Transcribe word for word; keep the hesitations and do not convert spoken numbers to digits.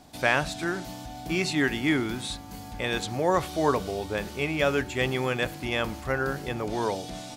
faster, easier to use, and is more affordable than any other genuine F D M printer in the world.